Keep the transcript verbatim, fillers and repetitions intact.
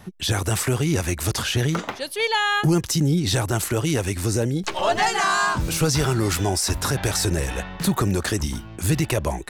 Jardin fleuri avec votre chérie? Je suis là! Ou un petit nid, jardin fleuri avec vos amis? On est là! Choisir un logement, c'est très personnel, tout comme nos crédits. V D K Bank.